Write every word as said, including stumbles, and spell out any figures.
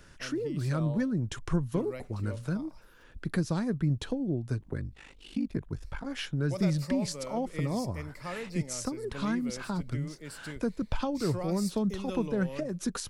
extremely unwilling to provoke one of them, because I have been told that when heated with passion, as these beasts often are, it sometimes happens that the powder horns on top of their heads explode.